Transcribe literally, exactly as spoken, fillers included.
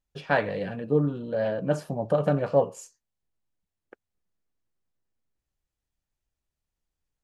مش حاجة يعني، دول آه، ناس في منطقة تانية خالص.